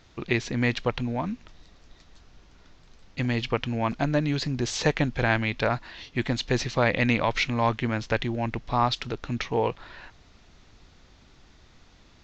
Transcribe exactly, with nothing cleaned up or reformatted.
is image button one, image button one, and then using this second parameter you can specify any optional arguments that you want to pass to the control.